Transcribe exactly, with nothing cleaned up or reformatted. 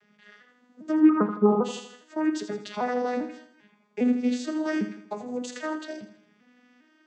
The river course for its entire length in the eastern lake of Woods County.